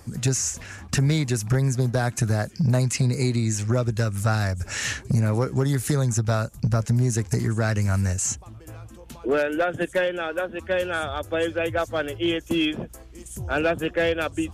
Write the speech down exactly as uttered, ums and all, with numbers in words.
just, to me, just brings me back to that nineteen eighties rub-a-dub vibe. You know, what what are your feelings about, about the music that you're writing on this? Well, that's the kind of that's the kind of vibes I got from the eighties, and that's the kind of beat